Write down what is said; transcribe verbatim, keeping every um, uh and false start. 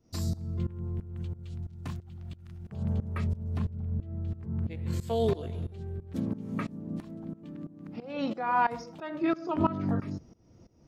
Okay, Foley. Hey guys, thank you so much for